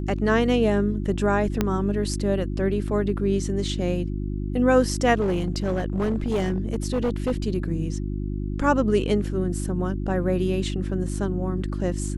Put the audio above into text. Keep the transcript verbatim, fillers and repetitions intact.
At nine a.m., the dry thermometer stood at thirty-four degrees in the shade and rose steadily until at one p.m. it stood at fifty degrees, probably influenced somewhat by radiation from the sun-warmed cliffs